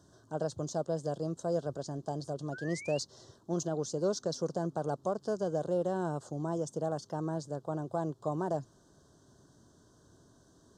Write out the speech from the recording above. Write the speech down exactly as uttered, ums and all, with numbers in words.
Els responsables de Renfe i els representants dels maquinistes, uns negociadors que surten per la porta de darrere a fumar i a estirar les cames de quan en quan, com ara.